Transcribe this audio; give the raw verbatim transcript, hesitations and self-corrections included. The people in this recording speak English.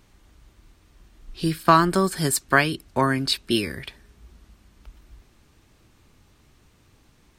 He fondled his bright orange beard.